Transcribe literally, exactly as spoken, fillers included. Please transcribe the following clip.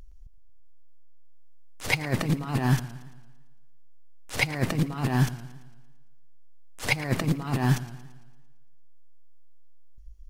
Paradigmata. Paradigmata. Paradigmata.